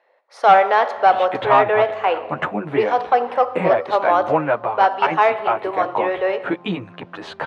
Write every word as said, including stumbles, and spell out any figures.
সৰনাথ বা মথুৰাৰ দৰে ঠাইত বৃহৎ সংখ্যক বৌদ্ধ মঠ বা বিহাৰ হিন্দু মন্দিৰলৈ